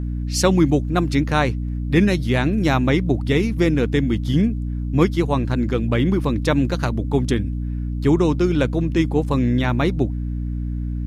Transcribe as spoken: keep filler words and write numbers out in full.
Sau mười một năm triển khai, đến nay dự án nhà máy bột giấy vê en tê mười chín mới chỉ hoàn thành gần bảy mươi phần trăm các hạng mục công trình. Chủ đầu tư là công ty cổ phần nhà máy bột